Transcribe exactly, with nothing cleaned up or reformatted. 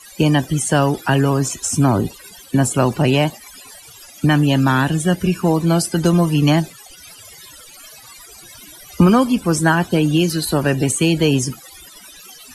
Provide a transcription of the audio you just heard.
je napisal Alojz Snoj. Naslov pa je Nam je mar za prihodnost domovine? Mnogi poznate Jezusove besede iz